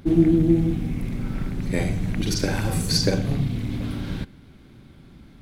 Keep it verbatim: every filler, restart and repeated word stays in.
Okay, just a half step up.